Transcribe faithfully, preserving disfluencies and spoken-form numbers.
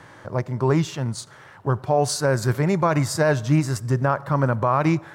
Like in Galatians, where Paul says, if anybody says Jesus did not come in a body,